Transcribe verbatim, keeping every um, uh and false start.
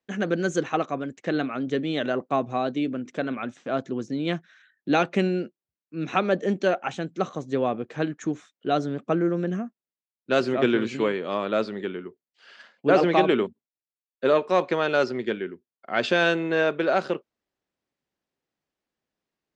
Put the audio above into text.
إحنا بننزّل حلقة بنتكلم عن جميع الألقاب هذه، بنتكلم عن الفئات الوزنية، لكن محمد أنت عشان تلخّص جوابك، هل تشوف لازم يقللوا منها؟ لازم الفئات يقللوا الوزنية شوي، آه لازم يقللوا، لازم والألقاب؟ يقللوا، الألقاب كمان لازم يقللوا، عشان بالآخر